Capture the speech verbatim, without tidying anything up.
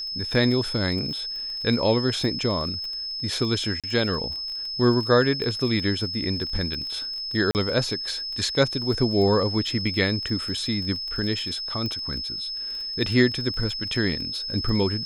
Nathaniel Fynes, and Oliver Saint John, the Solicitor General, were regarded as the leaders of the Independents. The Earl of Essex, disgusted with a war of which he began to foresee the pernicious consequences, adhered to the Presbyterians and promoted